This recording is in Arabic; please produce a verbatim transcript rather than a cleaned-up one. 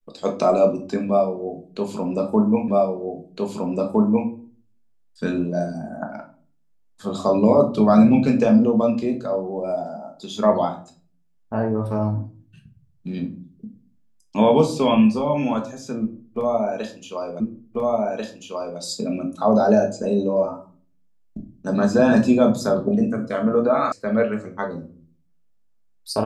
وتحط عليها بيضتين بقى وتفرم ده كله بقى وتفرم ده كله في ال- في الخلاط، وبعدين ممكن تعمله بانكيك او آه، تشربه عادي. ايوه فاهم. مم. هو بص، هو نظام، وهتحس اللي هو رخم شويه بس اللي هو رخم شويه بس لما تتعود عليه هتلاقيه اللي هو، لما تلاقي نتيجه بسبب اللي انت بتعمله ده، استمر في الحاجه دي.